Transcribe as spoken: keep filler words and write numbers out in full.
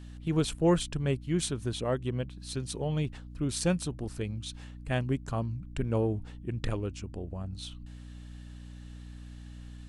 He was forced to make use of this argument, since only through sensible things can we come to know intelligible ones.